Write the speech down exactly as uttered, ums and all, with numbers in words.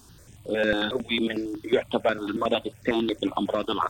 هو من يعتبر المرض الثاني بالأمراض العصبية